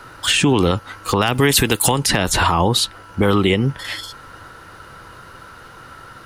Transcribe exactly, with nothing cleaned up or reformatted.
Schuler collaborates with the Konzerthaus Berlin